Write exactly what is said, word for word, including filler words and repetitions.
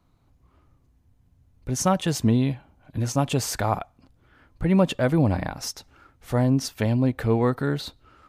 But it's not just me, and it's not just Scott. Pretty much everyone I asked, friends, family, coworkers,